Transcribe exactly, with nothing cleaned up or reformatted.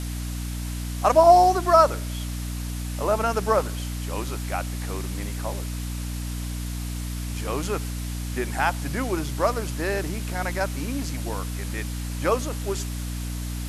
Out of all the brothers, eleven other brothers, Joseph got the coat of many colors. Joseph didn't have to do what his brothers did. He kind of got the easy work. And did. Joseph was